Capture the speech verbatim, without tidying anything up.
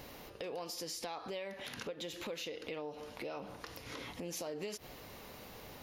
it wants to stop there, but just push it, it'll go. And slide this.